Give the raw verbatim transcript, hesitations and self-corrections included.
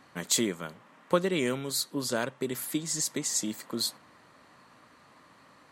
nativa, poderíamos usar perfis específicos